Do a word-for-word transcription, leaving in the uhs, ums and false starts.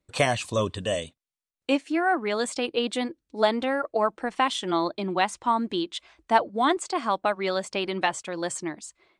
cash flow today. If you're a real estate agent, lender, or professional in West Palm Beach that wants to help our real estate investor listeners,